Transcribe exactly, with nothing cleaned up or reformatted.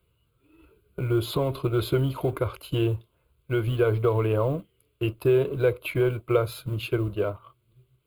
Le centre de ce micro-quartier, le village d'Orléans, était l'actuelle place Michel-Audiard.